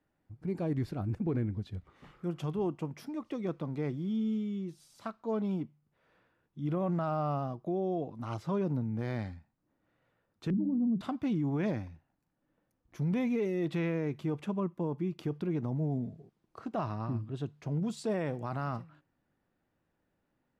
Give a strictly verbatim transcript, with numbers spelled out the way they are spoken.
그러니까 이 뉴스를 안 내보내는 거죠. 저도 좀 충격적이었던 게 이 사건이 일어나고 나서였는데 재보궐선거 참패 이후에 중대재해기업처벌법이 기업들에게 너무 크다. 음. 그래서 종부세 완화